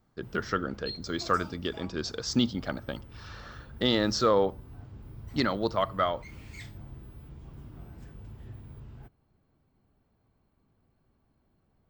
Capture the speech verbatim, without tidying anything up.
their sugar intake. And so he started to get into this a sneaking kind of thing. And so, you know, we'll talk about